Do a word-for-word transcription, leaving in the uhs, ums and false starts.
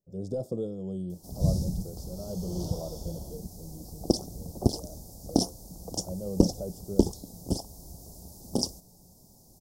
there's definitely a lot of interest, and I believe a lot of benefit in using React. So I know that TypeScript